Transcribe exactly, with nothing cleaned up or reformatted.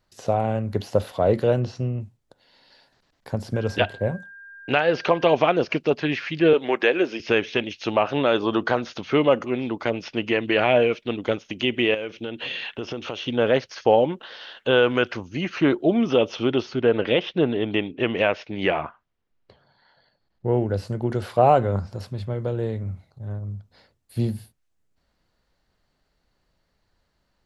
Zahlen, gibt es da Freigrenzen? Kannst du mir das Ja, erklären? na, es kommt darauf an. Es gibt natürlich viele Modelle, sich selbstständig zu machen. Also du kannst eine Firma gründen, du kannst eine GmbH eröffnen, du kannst eine GbR eröffnen. Das sind verschiedene Rechtsformen. Äh, mit wie viel Umsatz würdest du denn rechnen in den, im ersten Jahr? Wow, das ist eine gute Frage. Lass mich mal überlegen. Ähm, wie,